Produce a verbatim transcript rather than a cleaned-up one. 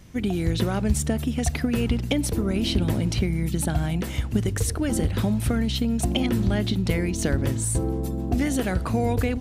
Over the years, Robin Stuckey has created inspirational interior design with exquisite home furnishings and legendary service. Visit our Coral Gables